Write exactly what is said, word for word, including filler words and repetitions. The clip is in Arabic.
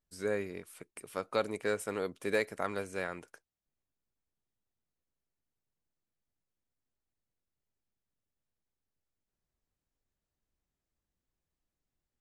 ازاي فك... فكرني كده، ثانوي ابتدائي كانت عاملة ازاي عندك؟